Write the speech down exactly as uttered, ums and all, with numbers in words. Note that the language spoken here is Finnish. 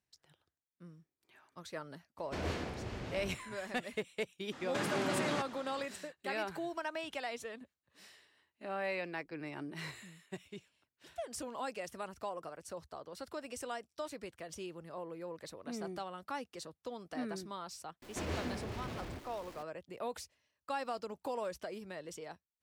Stella. Mm. Onko Janne koodannut? Ei. Myöhemmin. Muistatko silloin, kun olit, kävit kuumana meikäläiseen? Joo, ei ole näkynyt, Janne. Miten sun oikeasti vanhat koulukaverit suhtautuu? Sä oot kuitenkin tosi pitkän siivun ollut julkisuudesta, mm. että tavallaan kaikki sut tuntee mm. tässä maassa. Niin sitten ne sun vanhat koulukaverit, niin onko kaivautunut koloista ihmeellisiä